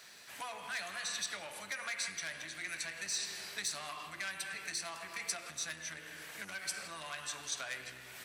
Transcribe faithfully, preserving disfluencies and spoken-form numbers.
Well, hang on, let's just go off. We're going to make some changes. We're going to take this this arc, we're going to pick this up. It picked up concentric. You'll notice that the lines all stayed.